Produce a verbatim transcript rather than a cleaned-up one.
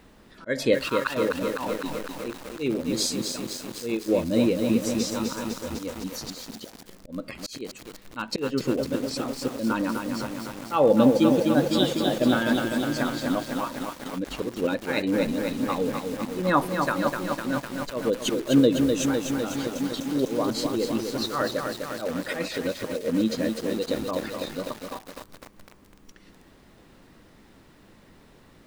而且他爱我们到底，为我们洗洗，所以我们也彼此相爱，我们也彼此洗脚。我们感谢主。那这个就是我们上次跟大家分享。那我们今天呢，继续来跟大家去分享神的话。我们求主来带领我们引导我们。今天要分享的呢，叫做救恩的恩的恩的恩的基督国王系列第四十二讲。在我们开始的时候，我们一起来做一个讲道开始的祷告。